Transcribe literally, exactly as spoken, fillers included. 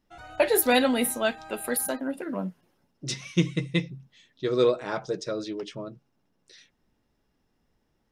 I just randomly select the first, second, or third one. Do you have a little app that tells you which one?